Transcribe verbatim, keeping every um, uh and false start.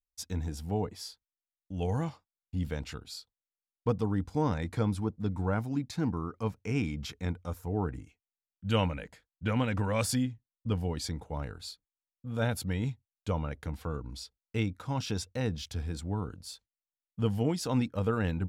in his voice. "Laura?" he ventures. But the reply comes with the gravelly timbre of age and authority. "Dominic. Dominic Rossi?" the voice inquires. "That's me," Dominic confirms, a cautious edge to his words. The voice on the other end